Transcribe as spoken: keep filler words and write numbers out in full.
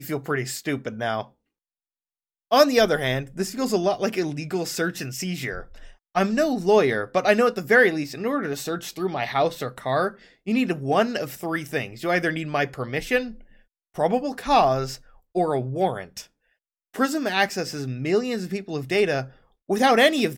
you feel pretty stupid now. On the other hand, this feels a lot like a legal search and seizure. I'm no lawyer, but I know at the very least, in order to search through my house or car, you need one of three things. You either need my permission, probable cause, or a warrant. Prism accesses millions of people of data without any of